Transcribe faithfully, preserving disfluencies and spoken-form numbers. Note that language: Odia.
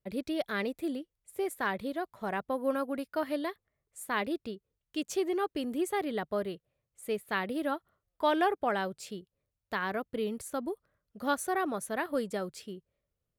ଶାଢ଼ୀଟି ଆଣିଥିଲି, ସେ ଶାଢ଼ୀର ଖରାପ ଗୁଣଗୁଡ଼ିକ ହେଲା, ଶାଢ଼ୀଟି କିଛିଦିନ ପିନ୍ଧି ସାରିଲା ପରେ ସେ ଶାଢ଼ୀର କଲର୍ ପଳାଉଛି, ତା'ର ପ୍ରିଣ୍ଟ ସବୁ ଘଷରା ମସରା ହୋଇଯାଉଛି ।